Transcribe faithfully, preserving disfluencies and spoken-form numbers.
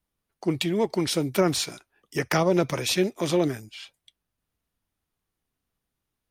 continua concentrant-se i acaben apareixent els elements.